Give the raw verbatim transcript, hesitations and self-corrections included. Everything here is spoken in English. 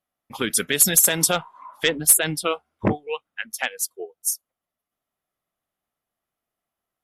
It includes a business center, fitness center, pool, and tennis courts.